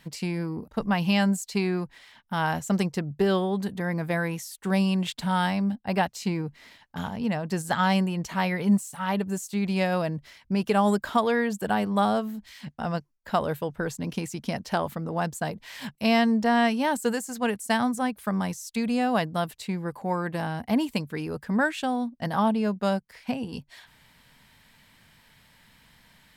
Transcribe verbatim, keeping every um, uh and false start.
to put my hands to, uh, something to build during a very strange time. I got to, uh, you know, design the entire inside of the studio and make it all the colors that I love. I'm a colorful person, in case you can't tell from the website. And uh, yeah, so this is what it sounds like from my studio. I'd love to record uh, anything for you, a commercial, an audiobook. Hey,